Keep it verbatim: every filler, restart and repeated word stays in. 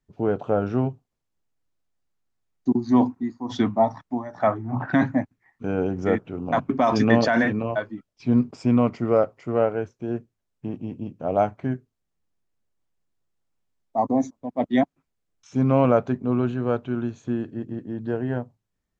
Il faut être à jour. Toujours, il faut se battre pour être à jour. Euh, Et ça exactement. fait partie des Sinon, challenges de sinon, la vie. sin- sinon tu vas, tu vas rester i- i- i- à la queue. Pardon, je ne comprends pas bien. Sinon, la technologie va te laisser i- i- i derrière.